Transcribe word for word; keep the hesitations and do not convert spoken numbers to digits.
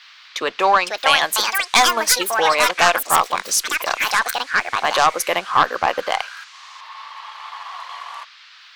to adoring fans and endless euphoria without a problem to speak of. My job was getting harder by the day.